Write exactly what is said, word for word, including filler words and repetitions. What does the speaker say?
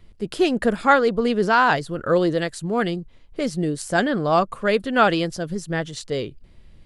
The king could hardly believe his eyes when early the next morning his new son-in-law craved an audience of His Majesty.